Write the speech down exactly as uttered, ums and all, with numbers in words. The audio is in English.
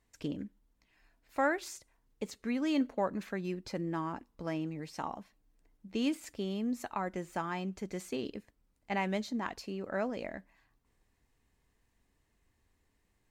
scheme. First, it's really important for you to not blame yourself. These schemes are designed to deceive. And I mentioned that to you earlier.